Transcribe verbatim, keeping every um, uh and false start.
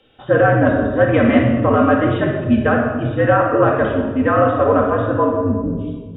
Serà necessàriament de la mateixa activitat i serà la que sortirà a la segona fase del concurs.